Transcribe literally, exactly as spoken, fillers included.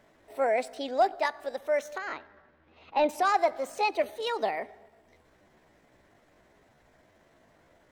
First, he looked up for the first time and saw that the center fielder